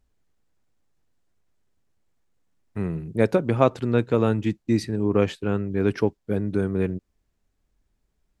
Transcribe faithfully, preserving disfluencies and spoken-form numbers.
Hmm. Ya tabii hatırında kalan ciddi seni uğraştıran ya da çok beğeni dövmelerin.